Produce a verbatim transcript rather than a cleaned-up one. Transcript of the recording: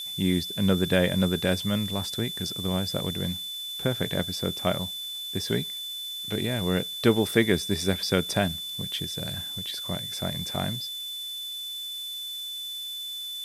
used Another Day, Another Desmond last week, because otherwise that would have been perfect episode title this week. But yeah, we're at double figures. This is episode ten, which is uh, which is quite exciting times.